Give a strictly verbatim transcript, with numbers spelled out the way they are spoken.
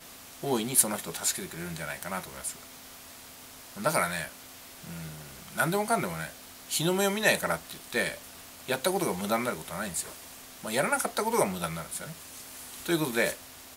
大いにその人を助けてくれるんじゃないかなと思います。だからね、うん、何でもかんでもね、日の目を見ないからって言ってやったことが無駄になることはないんですよ。まあ、やらなかったことが無駄になるんですよね。ということで